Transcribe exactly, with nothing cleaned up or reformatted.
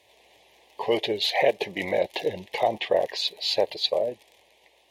Quotas had to be met and contracts satisfied.